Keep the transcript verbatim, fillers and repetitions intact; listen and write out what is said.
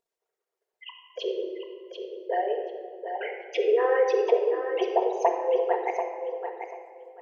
Chị, chị đấy, đấy, chị ơi, chị, chị ơi, chị, chị, chị, chị, chị, chị, chị, chị, chị,